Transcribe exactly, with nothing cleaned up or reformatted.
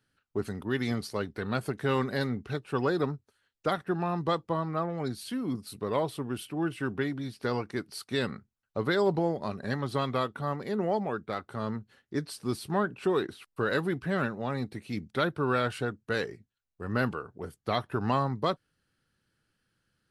With ingredients like dimethicone and petrolatum, Doctor Mom Butt Balm not only soothes, but also restores your baby's delicate skin. Available on Amazon dot com and Walmart dot com, it's the smart choice for every parent wanting to keep diaper rash at bay. Remember, with Doctor Mom Butt